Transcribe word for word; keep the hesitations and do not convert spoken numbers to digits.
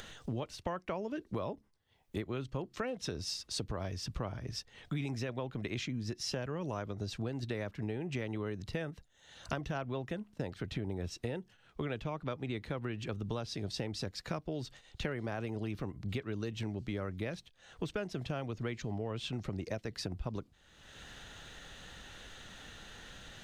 What sparked all of it? Well, it was Pope Francis. Surprise, surprise. Greetings and welcome to Issues, et cetera, live on this Wednesday afternoon, January the tenth. I'm Todd Wilkin. Thanks for tuning us in. We're going to talk about media coverage of the blessing of same-sex couples. Terry Mattingly from Get Religion will be our guest. We'll spend some time with Rachel Morrison from the Ethics and Public